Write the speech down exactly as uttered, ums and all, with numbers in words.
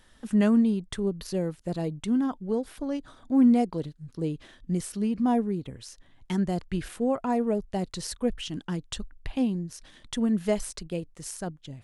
have no need to observe that I do not wilfully or negligently mislead my readers, and that before I wrote that description I took pains to investigate the subject.